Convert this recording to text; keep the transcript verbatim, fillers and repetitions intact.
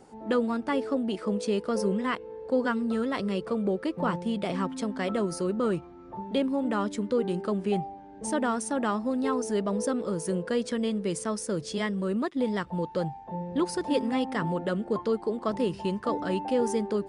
Đầu ngón tay không bị khống chế co rúm lại, cố gắng nhớ lại ngày công bố kết quả thi đại học trong cái đầu rối bời. Đêm hôm đó chúng tôi đến công viên. Sau đó sau đó hôn nhau dưới bóng râm ở rừng cây, cho nên về sau Sở Chi An mới mất liên lạc một tuần. Lúc xuất hiện ngay cả một đấm của tôi cũng có thể khiến cậu ấy kêu rên tôi